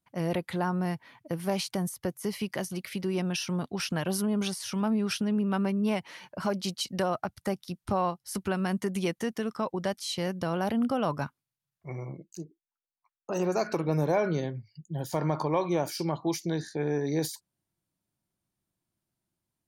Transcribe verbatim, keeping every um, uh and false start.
reklamy, weź ten specyfik, a zlikwidujemy szumy uszne. Rozumiem, że z szumami usznymi mamy nie chodzić do apteki po suplementy diety, tylko udać się do laryngologa. Pani redaktor, generalnie farmakologia w szumach usznych jest